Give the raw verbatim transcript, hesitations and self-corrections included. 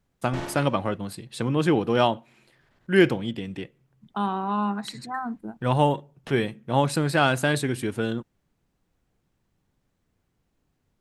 三三个板块的东西，什么东西我都要略懂一点点。哦，是这样子。然后对，然后剩下三十个学分